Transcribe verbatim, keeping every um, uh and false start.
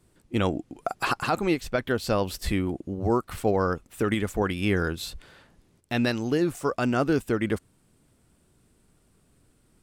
you know, how can we expect ourselves to work for thirty to forty years and then live for another thirty to